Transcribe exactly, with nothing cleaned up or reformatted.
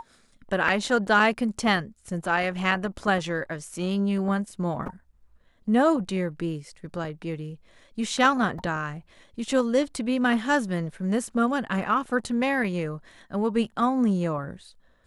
but I shall die content, since I have had the pleasure of seeing you once more." "No, dear Beast," replied Beauty, "you shall not die. You shall live to be my husband. From this moment I offer to marry you, and will be only yours."